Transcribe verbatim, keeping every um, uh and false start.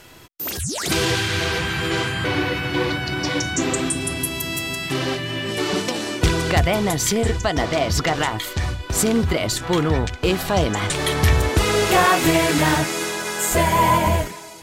Cadena SER Penedès Garraf, cent tres punt u F M. Cadena SER.